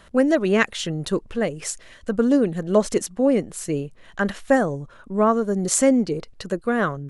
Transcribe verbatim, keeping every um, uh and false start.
When the reaction took place, the balloon had lost its buoyancy and fell rather than descended to the ground.